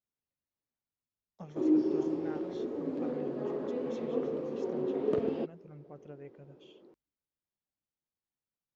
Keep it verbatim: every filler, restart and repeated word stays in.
Els reflectors lunars han permès mesures precises de la distància entre la Lluna durant quatre dècades.